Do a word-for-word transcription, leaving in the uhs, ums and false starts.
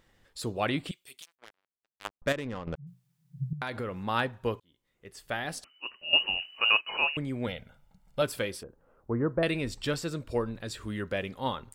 So why do you keep picking betting on them? I go to MyBookie. It's fast when you win. Let's face it, where you're betting is just as important as who you're betting on.